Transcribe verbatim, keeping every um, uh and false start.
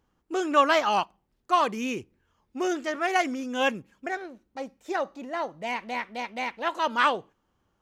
มึงโดนไล่ออกก็ดีมึงจะไม่ได้มีเงินไม่ต้องไปเที่ยวกินเหล้าแดกแดกแดกแดกแล้วก็เมา